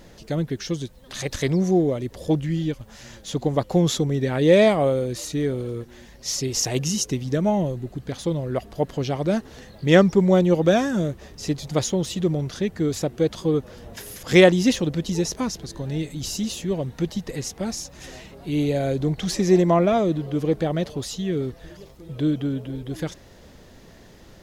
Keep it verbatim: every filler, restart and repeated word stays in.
C'est quand même quelque chose de très très nouveau. Aller produire ce qu'on va consommer derrière, euh, c'est, euh, c'est, ça existe évidemment. Beaucoup de personnes ont leur propre jardin, mais un peu moins urbain. C'est une façon aussi de montrer que ça peut être réalisé sur de petits espaces, parce qu'on est ici sur un petit espace. Et euh, donc tous ces éléments-là euh, devraient permettre aussi euh, de, de, de, de faire